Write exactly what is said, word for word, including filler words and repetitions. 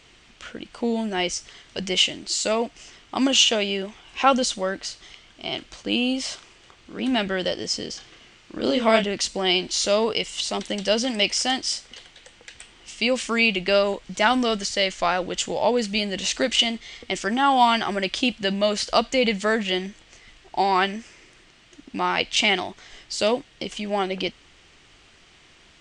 pretty cool, nice addition. So I'm going to show you how this works, and please remember that this is really hard to explain, so if something doesn't make sense, feel free to go download the save file, which will always be in the description. And for now on, I'm going to keep the most updated version on my channel. So if you want to get